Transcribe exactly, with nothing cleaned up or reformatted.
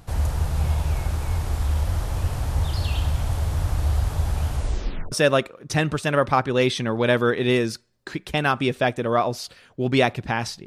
Said like ten percent of our population or whatever it is cannot be affected or else we'll be at capacity.